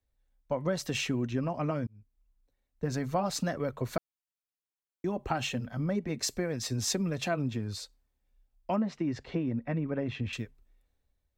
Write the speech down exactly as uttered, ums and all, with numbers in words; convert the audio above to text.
But rest assured, you're not alone. There's a vast network of families with your passion and may be experiencing similar challenges. Honesty is key in any relationship.